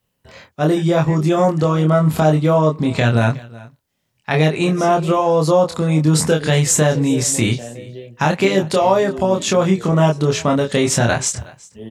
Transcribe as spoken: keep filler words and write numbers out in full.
ولی یهودیان دائما فریاد می‌کردند اگر این مرد را آزاد کنی دوست قیصر نیستی. هر که ادعای پادشاهی کند دشمن قیصر است.